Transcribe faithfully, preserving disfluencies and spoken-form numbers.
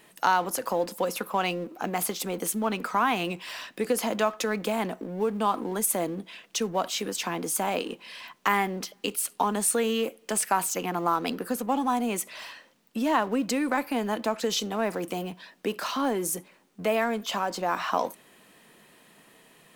uh, what's it called, voice recording a message to me this morning crying because her doctor, again, would not listen to what she was trying to say. And it's honestly disgusting and alarming because the bottom line is, yeah, we do reckon that doctors should know everything because they are in charge of our health.